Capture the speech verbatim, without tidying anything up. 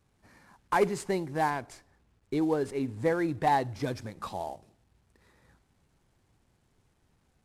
I just think that it was a very bad judgment call.